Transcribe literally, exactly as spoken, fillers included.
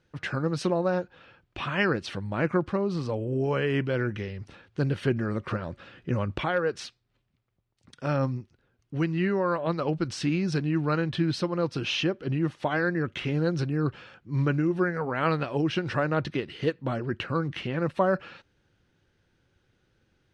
of tournaments and all that, Pirates from Microprose is a way better game than Defender of the Crown. You know, in Pirates, um, when you are on the open seas and you run into someone else's ship and you're firing your cannons and you're maneuvering around in the ocean trying not to get hit by return cannon fire,